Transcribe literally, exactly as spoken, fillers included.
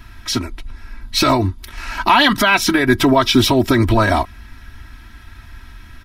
accident. So I am fascinated to watch this whole thing play out.